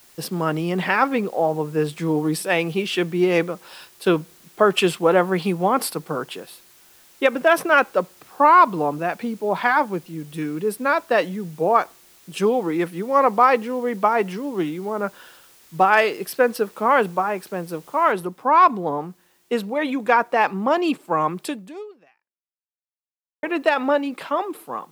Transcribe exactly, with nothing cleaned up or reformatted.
this money and having all of this jewelry, saying he should be able to purchase whatever he wants to purchase. Yeah, but that's not the problem that people have with you, dude. It's not that you bought jewelry. If you want to buy jewelry, buy jewelry. You want to buy expensive cars, buy expensive cars. The problem is where you got that money from to do that. Where did that money come from?